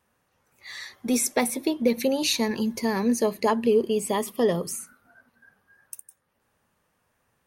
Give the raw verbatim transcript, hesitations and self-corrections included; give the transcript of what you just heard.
The specific definition in terms of W is as follows.